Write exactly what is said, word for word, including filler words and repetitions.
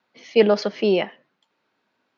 filosofía